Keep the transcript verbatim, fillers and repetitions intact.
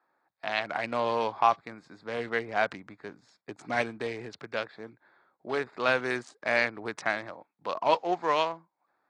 And I know Hopkins is very, very happy because it's night and day his production with Levis and with Tannehill. But overall,